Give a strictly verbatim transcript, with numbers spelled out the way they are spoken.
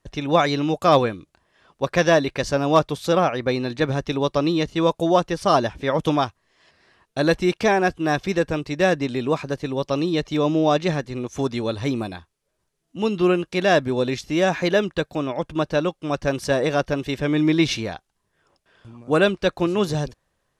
الوعي المقاوم، وكذلك سنوات الصراع بين الجبهة الوطنية وقوات صالح في عتمة التي كانت نافذة امتداد للوحدة الوطنية ومواجهة النفوذ والهيمنة. منذ الانقلاب والاجتياح لم تكن عتمة لقمة سائغة في فم الميليشيا، ولم تكن نزهة